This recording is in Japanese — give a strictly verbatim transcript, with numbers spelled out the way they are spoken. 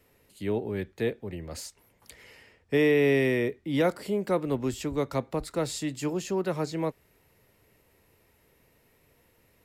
を終えております。えー、医薬品株の物色が活発化し上昇で始まった